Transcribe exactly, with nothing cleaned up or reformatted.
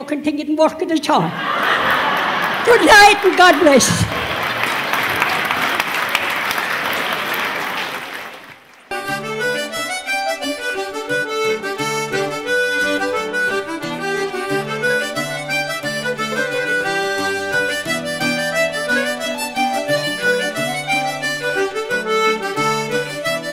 continued working at all. Good night and God bless.